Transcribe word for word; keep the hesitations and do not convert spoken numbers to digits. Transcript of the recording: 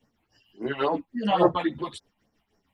You know, you know, everybody puts